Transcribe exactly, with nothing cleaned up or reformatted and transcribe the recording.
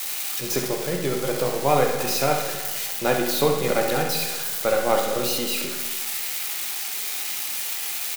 Енциклопедію редагували десятки, навіть сотні радянських, переважно російських.